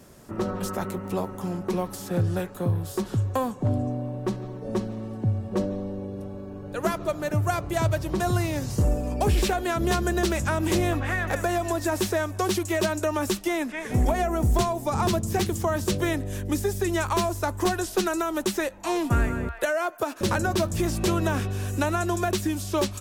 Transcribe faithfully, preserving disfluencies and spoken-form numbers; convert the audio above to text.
It's like a block on blocks and Legos. Uh. The rapper made a rap, yeah, I bet you millions. Oh, she shot me, I'm yamming me, I'm him. I bet you much I Sam, don't you get under my skin. Wear a revolver, I'ma take it for a spin. Me sister in your house, I crawl the sun and I'm a tit. Mm. The rapper, I know go kiss Duna. Nana no met him so.